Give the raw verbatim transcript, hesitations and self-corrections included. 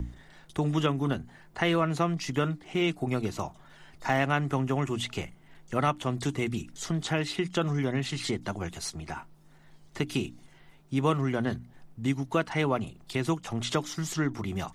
동부정부는 타이완섬 주변 해외 공역에서 다양한 병종을 조직해 연합 전투 대비 순찰 실전 훈련을 실시했다고 밝혔습니다. 특히 이번 훈련은 미국과 타이완이 계속 정치적 술수를 부리며